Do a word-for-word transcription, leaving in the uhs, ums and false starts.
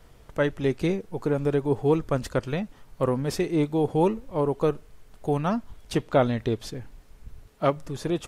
Pipe लेके ओकरे अंदर एगो होल पंच कर लें और उनमें से एगो होल और ओकर कोना चिपका लें टेप से। अब दूसरे